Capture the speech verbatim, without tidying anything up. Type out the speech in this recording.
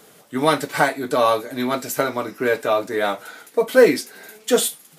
you want to pat your dog and you want to tell them what a great dog they are. But please, just